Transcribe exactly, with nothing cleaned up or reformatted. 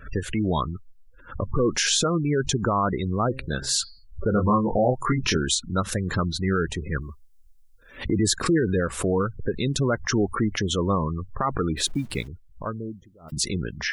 fifty-one, approach so near to God in likeness that among all creatures nothing comes nearer to him. It is clear, therefore, that intellectual creatures alone, properly speaking, are made to God's image.